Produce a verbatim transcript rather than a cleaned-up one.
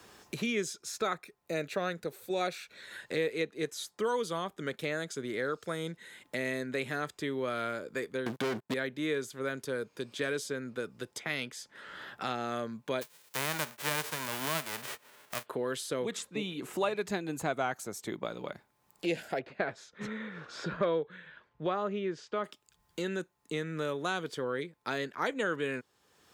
he is stuck and trying to flush. It, it it throws off the mechanics of the airplane, and they have to. Uh, they they're, they're, the idea is for them to, to jettison the the tanks, um, but they end up jettisoning the luggage, of course. So which the flight attendants have access to, by the way. Yeah, I guess. So while he is stuck in the in the lavatory, and I've never been in